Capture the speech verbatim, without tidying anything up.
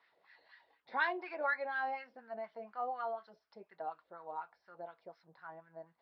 trying to get organized, and then I think, oh, well, I'll just take the dog for a walk, so that'll kill some time, and then